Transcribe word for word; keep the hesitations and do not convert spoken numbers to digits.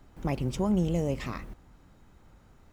หมายถึงช่วงนี้เลยค่ะ